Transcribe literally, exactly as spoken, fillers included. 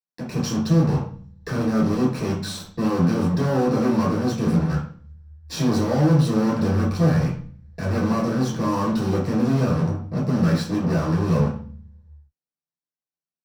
the kitchen table, cutting out little cakes or a bit of dough that her mother has given her. She is all absorbed in her play, and her mother has gone to look into the oven at the nicely browning loaf.